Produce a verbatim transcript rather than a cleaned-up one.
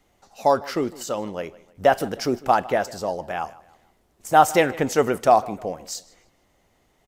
Hard truths only. That's what the Truth Podcast is all about. It's not standard conservative talking points.